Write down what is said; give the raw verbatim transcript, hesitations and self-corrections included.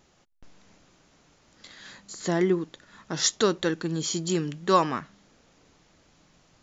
салют а что только не сидим дома